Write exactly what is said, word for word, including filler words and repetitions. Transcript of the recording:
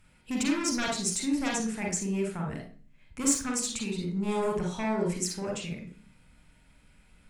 He drew as much as two thousand francs a year from it. This constituted nearly the whole of his fortune.